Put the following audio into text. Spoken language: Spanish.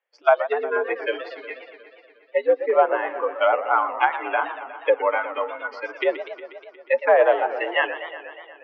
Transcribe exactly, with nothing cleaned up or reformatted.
La leyenda dice lo siguiente: ellos iban a encontrar a un águila devorando una serpiente. Esa era la señal.